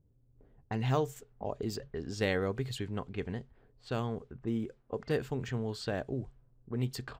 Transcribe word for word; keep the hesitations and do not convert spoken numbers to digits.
And health is zero because we've not given it. So the update function will say, oh, we need to